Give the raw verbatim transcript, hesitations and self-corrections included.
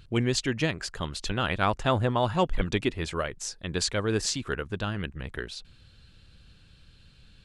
When Mister Jenks comes tonight, I'll tell him I'll help him to get his rights and discover the secret of the diamond makers.